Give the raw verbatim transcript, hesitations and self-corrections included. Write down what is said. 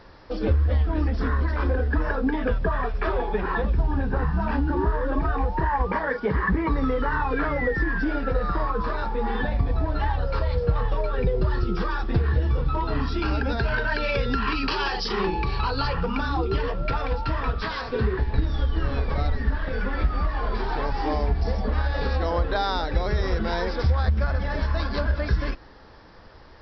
As soon as she came in the club, niggas start scoping. As soon as her song come on, the mama start working. Bending it all over, she jigging and start dropping it. Make me pull out a stack, start throwing it while she dropping it. It's a fool, she even turn her head and be watching. I like them all, yellow bones, caramel chocolate. It's going down, go ahead, man. It's your boy, got it.